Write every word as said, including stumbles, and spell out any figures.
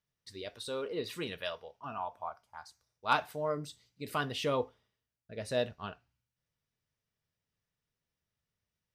to the episode. It is free and available on all podcast platforms. You can find the show, like I said, on